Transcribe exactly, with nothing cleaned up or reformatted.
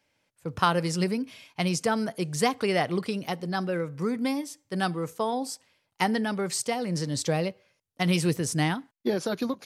for part of his living, and he's done exactly that, looking at the number of broodmares, the number of foals, and the number of stallions in Australia, and he's with us now. Yeah, so if you look